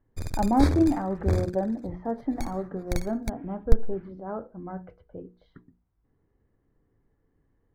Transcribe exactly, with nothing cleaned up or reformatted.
A marking algorithm is such an algorithm that never pages out a marked page.